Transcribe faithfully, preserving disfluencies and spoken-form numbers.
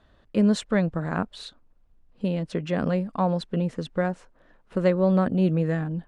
"In the spring, perhaps," he answered gently, almost beneath his breath, "for they will not need me then."